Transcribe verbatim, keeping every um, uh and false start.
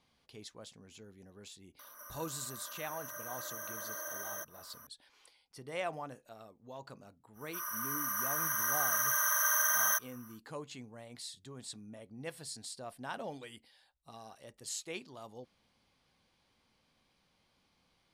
Case Western Reserve University poses its challenge, but also gives it a lot of blessings. Today, I want to uh, welcome a great new young blood uh, in the coaching ranks, doing some magnificent stuff, not only uh, at the state level,